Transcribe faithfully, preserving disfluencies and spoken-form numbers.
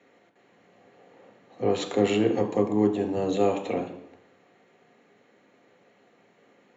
расскажи о погоде на завтра